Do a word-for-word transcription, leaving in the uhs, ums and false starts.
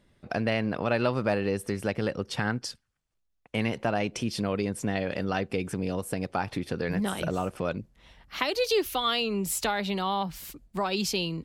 And then what I love about it is there's like a little chant in it that I teach an audience now in live gigs, and we all sing it back to each other, and it's nice. A lot of fun. How did you find starting off writing